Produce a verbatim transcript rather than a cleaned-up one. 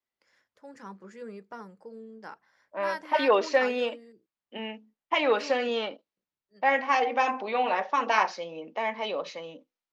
通常不是用于办公的，那嗯，它有它通常用声音，于嗯，它有声用音，嗯。但是它一般不用来放大声音，但是它有声音。